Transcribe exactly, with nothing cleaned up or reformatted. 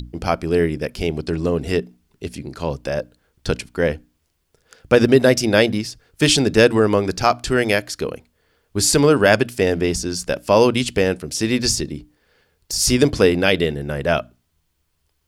popularity that came with their lone hit, if you can call it that, Touch of Grey. By the mid nineteen nineties, Fish and the Dead were among the top touring acts going, with similar rabid fan bases that followed each band from city to city to see them play night in and night out.